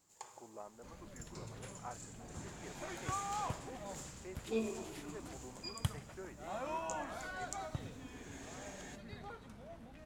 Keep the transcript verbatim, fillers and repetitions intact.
Kullandığımız uygulamanın arkasındaki yapı ve bulunduğu sektör ile